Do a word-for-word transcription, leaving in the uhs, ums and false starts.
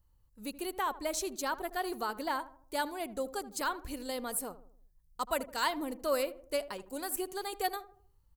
विक्रेता आपल्याशी ज्या प्रकारे वागला त्यामुळे डोकं जाम फिरलंय माझं. आपण काय म्हणतोय ते ऐकूनच घेतलं नाही त्यानं.